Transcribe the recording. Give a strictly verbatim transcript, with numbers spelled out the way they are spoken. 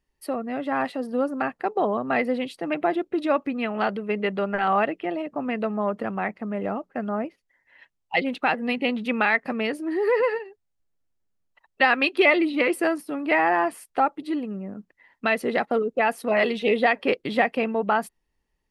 Sou, né? Eu já acho as duas marcas boas, mas a gente também pode pedir a opinião lá do vendedor na hora que ele recomenda uma outra marca melhor pra nós. A gente quase não entende de marca mesmo. Pra mim que L G e Samsung é as top de linha. Mas você já falou que a sua L G já, que, já queimou bastante.